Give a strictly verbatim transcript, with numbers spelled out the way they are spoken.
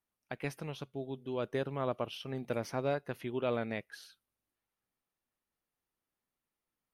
Aquesta no s'ha pogut dur a terme a la persona interessada que figura a l'annex.